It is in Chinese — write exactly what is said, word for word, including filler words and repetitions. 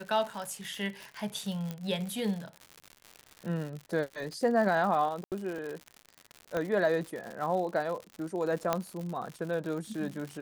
高考其实还挺严峻的。嗯，对，现在感觉好像都是呃越来越卷。然后我感觉，比如说我在江苏嘛，真的就是就是